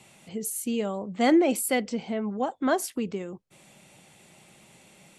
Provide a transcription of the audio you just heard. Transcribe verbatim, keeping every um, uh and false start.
his seal. Then they said to him, "What must we do?"